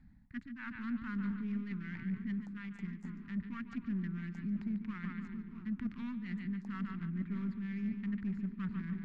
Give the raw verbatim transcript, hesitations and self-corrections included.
Cut about one pound of veal liver in thin slices and four chicken livers in two parts and put all this in a saucepan with rosemary and a piece of butter.